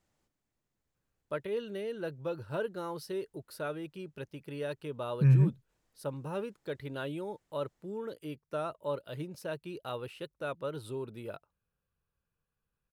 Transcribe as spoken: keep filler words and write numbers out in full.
पटेल ने लगभग हर गाँव से उकसावे की प्रतिक्रिया के बावजूद संभावित कठिनाइयों और पूर्ण एकता और अहिंसा की आवश्यकता पर जोर दिया।